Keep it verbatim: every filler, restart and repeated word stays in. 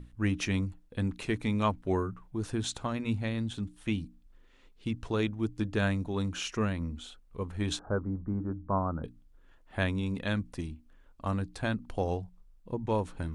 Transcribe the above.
Reaching and kicking upward with his tiny hands and feet, he played with the dangling strings of his heavy beaded bonnet, hanging empty on a tent pole above him.